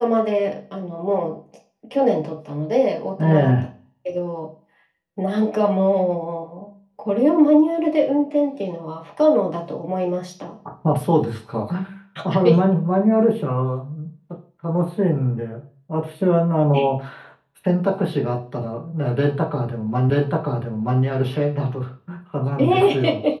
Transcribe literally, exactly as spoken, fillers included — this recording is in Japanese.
玉で、あの、もう、去年取ったので、オーえトマだったんですえ。けど、なんかもう、これをマニュアルで運転っていうのは不可能だと思いました。あ、そうですか。あの、マニ、マニュアル車、楽しいんで、私は、あの、選択肢があったら、ね、レンタカーでも、マレンタカーでもマニュアル車選ぶ派なえんですよ。